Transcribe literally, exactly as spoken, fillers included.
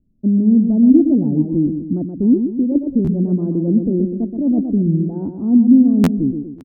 ಅನ್ನು ಬಂಧಿಸಲಾಯಿತು ಮತ್ತು ಶಿರಚ್ಛೇದನ ಮಾಡುವಂತೆ ಚಕ್ರವರ್ತಿಯಿಂದ ಆಜ್ಞೆಯಾಯಿತು.